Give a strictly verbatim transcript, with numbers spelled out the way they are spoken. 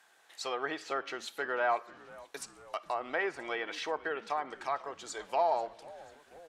So the researchers figured out, it's, amazingly, in a short period of time, the cockroaches evolved